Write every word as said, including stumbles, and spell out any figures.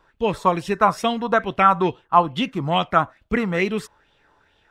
por solicitação do deputado Aldique Mota, primeiros